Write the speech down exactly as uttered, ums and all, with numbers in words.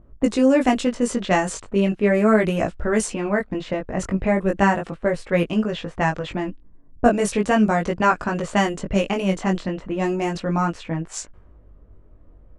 The jeweler ventured to suggest the inferiority of Parisian workmanship as compared with that of a first-rate English establishment, but Mister Dunbar did not condescend to pay any attention to the young man's remonstrance.